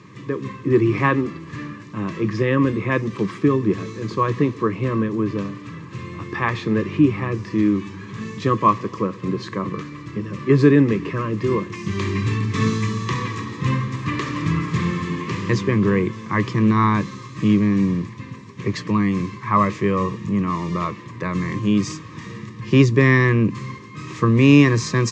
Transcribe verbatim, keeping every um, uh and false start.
that, that he hadn't uh, examined, hadn't fulfilled yet. And so I think for him it was a, a passion that he had to jump off the cliff and discover. You know, is it in me? Can I do it? It's been great. I cannot even explain how I feel, you know, about that man. He's he's been, for me, in a sense,